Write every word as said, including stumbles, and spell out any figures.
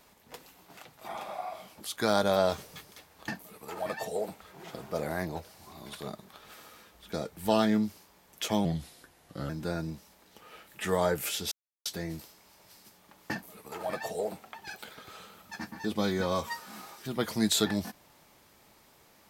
It's got uh, whatever they want to call them. It's got a better angle. How's that? It's got volume, tone, and then drive, sustain. Whatever they want to call them. Here's my uh, here's my clean signal.